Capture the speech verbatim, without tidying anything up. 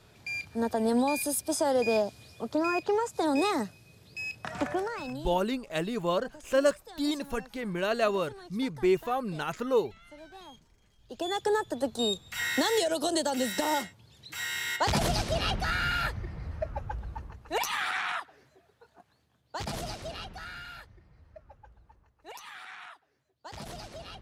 あなたネモーススペシャルで沖縄行きましたよね。बॉलिंग ॲलीवर सलग तीन फटके मिळाल्यावर मी बेफाम नाचलो. 行けなくなった時なんで喜んでたんですか。私が嫌いか私が嫌いか私が嫌いか